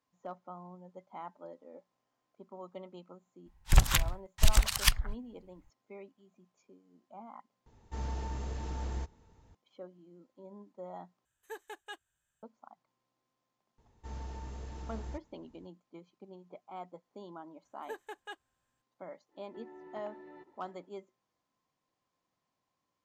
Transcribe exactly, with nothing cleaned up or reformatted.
cell phone or the tablet, or people were going to be able to see email, and it's got all the social media links, very easy to add. Show you in the looks like. Well, the first thing you're going to need to do is you're going to need to add the theme on your site first, and it's uh, one that is